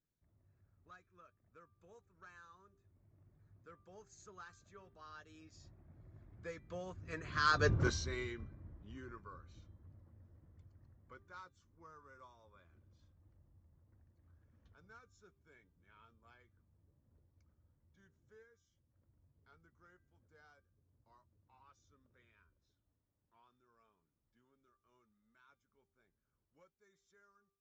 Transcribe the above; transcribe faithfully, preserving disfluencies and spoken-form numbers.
Like, look, they're both round. They're both celestial bodies. They both inhabit the same universe. But that's where it all ends. And that's the thing, man. Like, dude, Phish and the Grateful Dead are awesome bands on their own, doing their own magical thing. What they share in